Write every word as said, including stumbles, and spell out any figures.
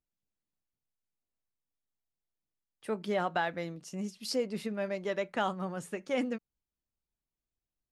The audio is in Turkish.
Çok iyi haber benim için. Hiçbir şey düşünmeme gerek kalmaması. Kendim